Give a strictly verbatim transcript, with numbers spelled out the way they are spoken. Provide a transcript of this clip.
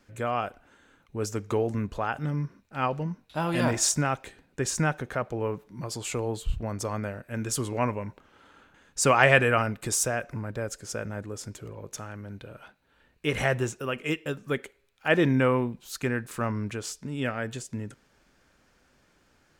got was the Golden Platinum album. Oh yeah. And they snuck they snuck a couple of Muscle Shoals ones on there, and this was one of them. So I had it on cassette, my dad's cassette, and I'd listen to it all the time. And uh, it had this like it like I didn't know Skynyrd from just you know I just knew the